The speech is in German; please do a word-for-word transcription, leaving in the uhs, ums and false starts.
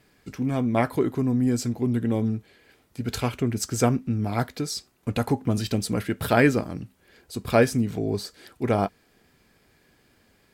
zu tun haben. Makroökonomie ist im Grunde genommen die Betrachtung des gesamten Marktes. Und da guckt man sich dann zum Beispiel Preise an, so Preisniveaus oder